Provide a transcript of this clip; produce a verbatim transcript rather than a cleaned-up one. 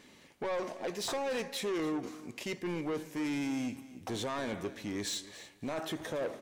Well, I decided to, keeping with the design of the piece, not to cut